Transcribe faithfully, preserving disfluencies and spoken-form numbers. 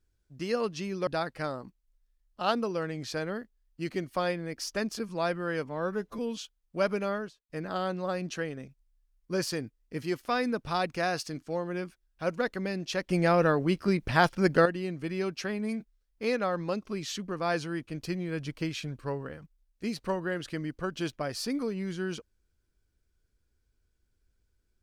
D L G learn dot com. On the Learning Center, you can find an extensive library of articles, webinars, and online training. Listen, if you find the podcast informative, I'd recommend checking out our weekly Path of the Guardian video training and our monthly supervisory continuing education program. These programs can be purchased by single users